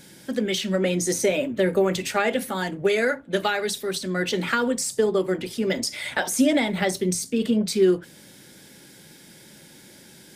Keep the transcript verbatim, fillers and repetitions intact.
But the mission remains the same. They're going to try to find where the virus first emerged and how it spilled over into humans. Uh, C N N has been speaking to